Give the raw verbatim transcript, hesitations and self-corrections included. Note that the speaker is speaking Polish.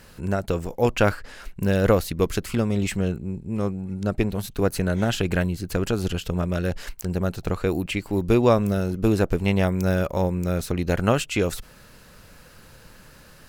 NATO w oczach Rosji, bo przed chwilą mieliśmy no, napiętą sytuację na naszej granicy, cały czas zresztą mamy, ale ten temat trochę ucichł. Było, były zapewnienia o solidarności, o